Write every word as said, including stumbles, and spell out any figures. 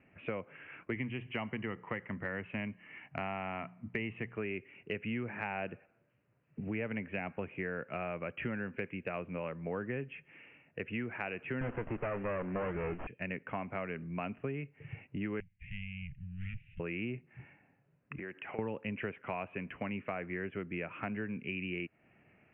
So we can just jump into a quick comparison. Uh, basically, if you had, we have an example here of a two hundred fifty thousand dollar mortgage. If you had a two hundred fifty thousand dollar mortgage and it compounded monthly, you would pay roughly, your total interest cost in twenty-five years would be one hundred eighty-eight